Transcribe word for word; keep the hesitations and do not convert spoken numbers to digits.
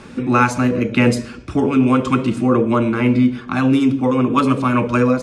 last night against Portland, one twenty-four to one ninety. I leaned Portland. It wasn't a final play last